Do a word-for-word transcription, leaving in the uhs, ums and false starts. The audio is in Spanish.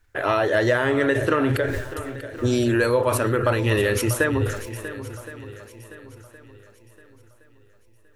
a- allá en electrónica y luego pasarme para ingeniería del sistema.